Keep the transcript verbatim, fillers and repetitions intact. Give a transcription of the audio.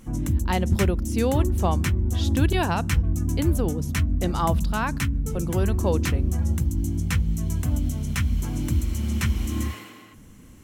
Eine Produktion vom Studio Hub in Soest im Auftrag von Gröne Coaching.